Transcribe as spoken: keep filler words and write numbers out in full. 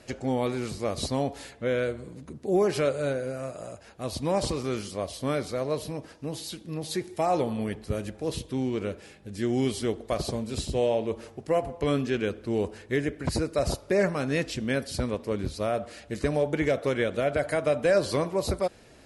com a legislação. É, hoje, é, as nossas legislações, elas não, não, se, não se falam muito, né, de postura, de uso e ocupação de solo. O próprio plano diretor, ele precisa estar permanentemente sendo atualizado, ele tem uma obrigatoriedade, a cada dez anos você vai...